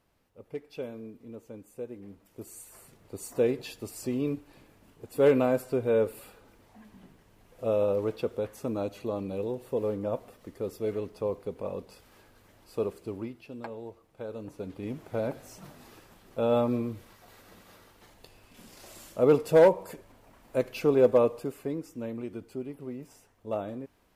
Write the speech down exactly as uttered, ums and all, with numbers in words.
a picture in, in a sense, setting this, the stage, the scene. It's very nice to have uh, Richard Betts and Nigel Arnell following up, because they will talk about sort of the regional patterns and the impacts. Um, I will talk actually about two things, namely the two degrees line.